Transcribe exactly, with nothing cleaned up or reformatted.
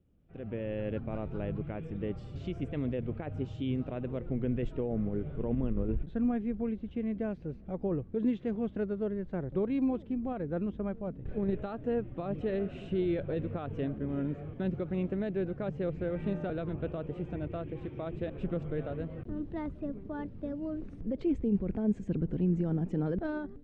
Trebuie reparat la educație, deci și sistemul de educație și, într-adevăr, cum gândește omul, românul. Să nu mai fie politicienii de astăzi, acolo. Sunt niște hoți trădători de țară. Dorim o schimbare, dar nu se mai poate. Unitate, pace și educație, în primul rând. Pentru că prin intermediul educației o să reușim să le avem pe toate, și sănătate, și pace, și prosperitate. Îmi place foarte mult. De ce este important să sărbătorim Ziua Națională? Uh,